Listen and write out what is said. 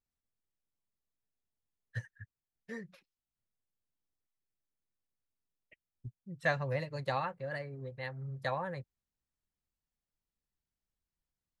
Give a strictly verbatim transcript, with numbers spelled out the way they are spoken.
Sao không nghĩ là con chó, kiểu ở đây Việt Nam chó này.